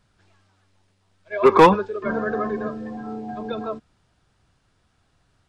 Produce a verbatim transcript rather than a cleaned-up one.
रुको। चलो बैठो बैठो बैठो, कम कम कम।